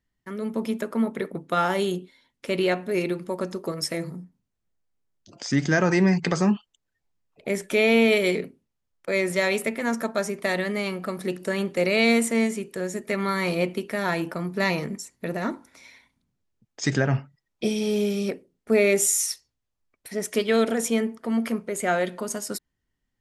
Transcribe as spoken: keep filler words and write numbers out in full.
Ando un poquito como preocupada y quería pedir un poco tu consejo. Sí, claro, dime, ¿qué pasó? Es que, pues ya viste que nos capacitaron en conflicto de intereses y todo ese tema de ética y compliance, ¿verdad? Sí, claro. Eh, pues, pues es que yo recién como que empecé a ver cosas sospechosas